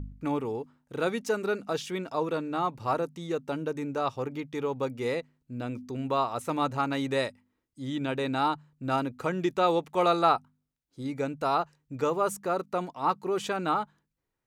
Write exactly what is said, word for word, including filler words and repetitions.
ನವ್ರು ರವಿಚಂದ್ರನ್ ಅಶ್ವಿನ್ ಅವ್ರನ್ನ ಭಾರತೀಯ ತಂಡದಿಂದ ಹೊರ್ಗಿಟ್ಟಿರೋ ಬಗ್ಗೆ ನಂಗ್ ತುಂಬಾ ಅಸಮಾಧಾನ ಇದೆ. ಈ ನಡೆನ ನಾನ್ ಖಂಡಿತ ಒಪ್ಕೊಳಲ್ಲ. ಹೀಗಂತ ಗವಾಸ್ಕರ್ ತಮ್ ಆಕ್ರೋಶನ